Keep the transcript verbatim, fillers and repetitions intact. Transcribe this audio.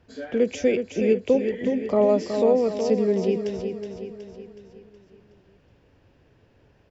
включи ютуб колосова целлюлит